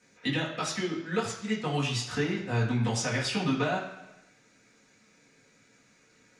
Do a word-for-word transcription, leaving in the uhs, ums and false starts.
Eh bien, parce que lorsqu'il est enregistré, euh, donc dans sa version de base,